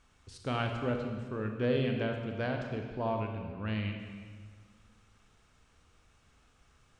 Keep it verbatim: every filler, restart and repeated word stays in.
The sky threatened for a day, and after that they plodded in the rain.